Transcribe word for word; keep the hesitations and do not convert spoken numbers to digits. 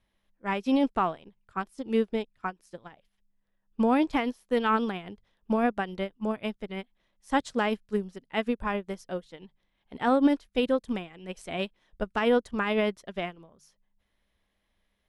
rising and falling, constant movement, constant life. More intense than on land, more abundant, more infinite, such life blooms in every part of this ocean, an element fatal to man, they say, but vital to myriads of animals.